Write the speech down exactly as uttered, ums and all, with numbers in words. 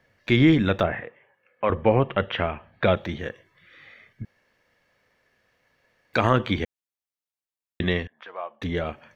कि ये लता है और बहुत अच्छा गाती है। कहाँ की है? ने जवाब दिया,